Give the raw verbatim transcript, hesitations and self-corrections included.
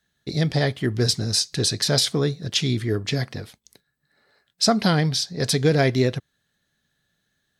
impact your business to successfully achieve your objective. Sometimes it's a good idea to